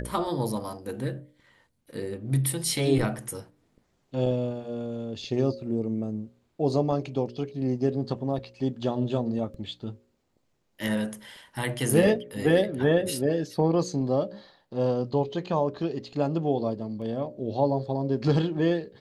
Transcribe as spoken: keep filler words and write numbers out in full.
Tamam o zaman dedi. Ee, bütün şeyi yaktı. Ee, şeyi hatırlıyorum ben. O zamanki Dothraki liderini tapınağa kitleyip canlı canlı yakmıştı. Evet. Herkese Ve e, ve ve yakmıştı. ve sonrasında e, Dothraki halkı etkilendi bu olaydan bayağı. Oha lan falan dediler ve